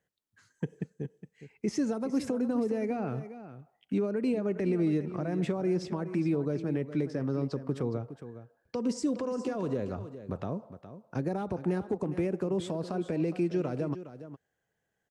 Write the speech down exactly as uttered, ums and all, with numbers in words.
इससे ज्यादा कुछ थोड़ी ना हो जाएगा। You already have a television और आई एम श्योर ये स्मार्ट टीवी होगा, इसमें नेटफ्लिक्स, अमेज़न सब कुछ होगा, तो अब इससे ऊपर और क्या हो जाएगा बताओ बताओ। अगर आप अपने आप को कंपेयर करो सौ साल पहले की जो राजा